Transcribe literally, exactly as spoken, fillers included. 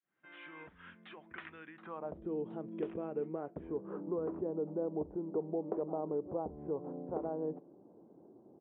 조금 느리더라도 함께 발을 맞춰 너에게는 내 모든 건 몸과 맘을 바쳐 사랑을